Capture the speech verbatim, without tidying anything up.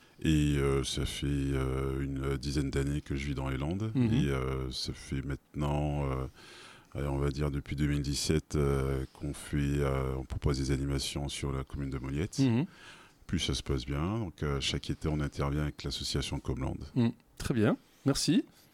Et euh, ça fait euh, une dizaine d'années que je vis dans les Landes. Mmh. Et euh, ça fait maintenant, euh, on va dire depuis deux mille dix-sept, euh, qu'on fait, euh, on propose des animations sur la commune de Moliette. Mmh. Plus ça se passe bien. Donc euh, chaque été, on intervient avec l'association Comland. Mmh. Très bien, merci.